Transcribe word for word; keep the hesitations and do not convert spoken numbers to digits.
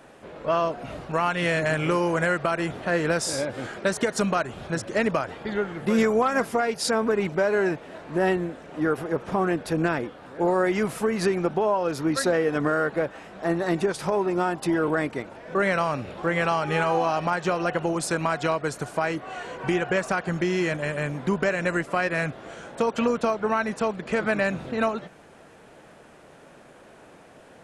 Well, Ronnie and Lou and everybody, hey, let's let's get somebody. Let's get anybody. Do you want to fight somebody better than your opponent tonight? Or are you freezing the ball, as we say in America, and, and just holding on to your ranking? Bring it on. Bring it on. You know, uh, my job, like I've always said, my job is to fight, be the best I can be, and, and, and do better in every fight. And talk to Lou, talk to Ronnie, talk to Kevin, and, you know,